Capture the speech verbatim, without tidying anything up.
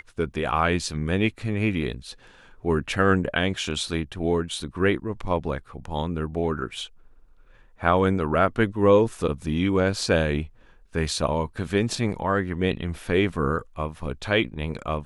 fact that the eyes of many Canadians were turned anxiously towards the great republic upon their borders. How in the rapid growth of the U S A, they saw a convincing argument in favor of a tightening of